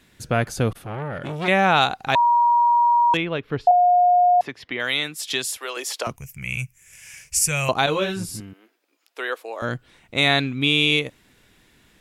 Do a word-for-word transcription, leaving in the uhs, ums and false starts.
back so far. Yeah, I like for experience just really stuck with me. So I was mm-hmm. three or four, and me